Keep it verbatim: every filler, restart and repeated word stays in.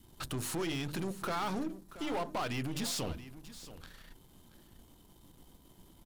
foi entre o carro e o aparelho de som.